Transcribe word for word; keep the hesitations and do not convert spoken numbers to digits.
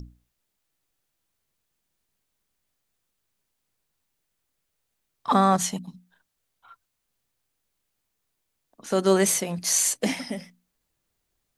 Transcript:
Ah, sim. Os adolescentes.